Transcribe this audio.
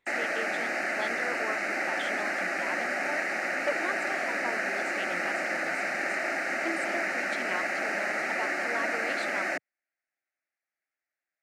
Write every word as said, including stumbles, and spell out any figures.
agent, lender, or professional in Davenport that wants to help our real estate investor listeners, consider reaching out to learn about collaboration on